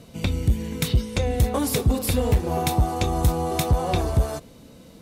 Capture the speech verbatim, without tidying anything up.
On se